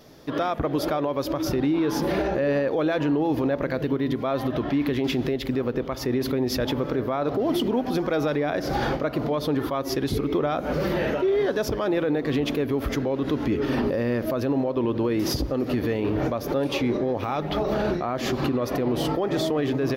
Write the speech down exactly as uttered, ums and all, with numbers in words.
Para buscar novas parcerias, é, olhar de novo, né, para a categoria de base do Tupi, que a gente entende que deva ter parcerias com a iniciativa privada, com outros grupos empresariais, para que possam de fato ser estruturados. E é dessa maneira, né, que a gente quer ver o futebol do Tupi. É, fazendo o módulo dois ano que vem bastante honrado, acho que nós temos condições de desenvolver